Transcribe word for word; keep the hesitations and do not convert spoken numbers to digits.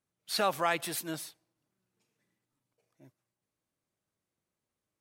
self-righteousness.